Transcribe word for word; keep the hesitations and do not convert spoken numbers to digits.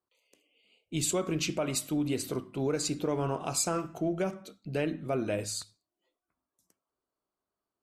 I suoi principali studi e strutture si trovano a Sant Cugat del Vallès.